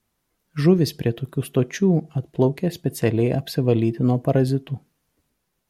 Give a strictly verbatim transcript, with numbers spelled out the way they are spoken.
Žuvys prie tokių stočių atplaukia specialiai apsivalyti nuo parazitų.